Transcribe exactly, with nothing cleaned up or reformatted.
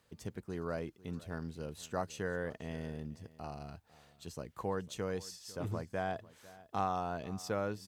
I typically write in terms of structure and uh, just like chord choice, stuff like that. Uh, and so I was